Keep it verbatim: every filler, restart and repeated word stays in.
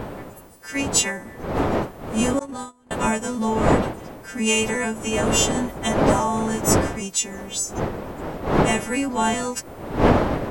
Creature, you alone are the Lord, creator of the ocean and all its creatures. Every wild